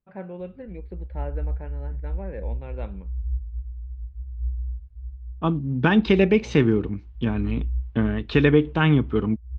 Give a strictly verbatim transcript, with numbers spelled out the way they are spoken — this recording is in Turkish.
Makarna olabilir mi? Yoksa bu taze makarnalar falan var ya onlardan mı? Abi ben kelebek seviyorum. Yani e, kelebekten yapıyorum.